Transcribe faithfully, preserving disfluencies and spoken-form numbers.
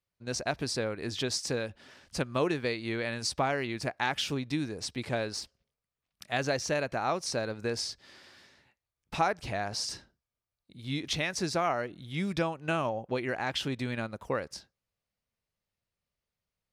in this episode is just to to motivate you and inspire you to actually do this, because as I said at the outset of this podcast, you chances are you don't know what you're actually doing on the court.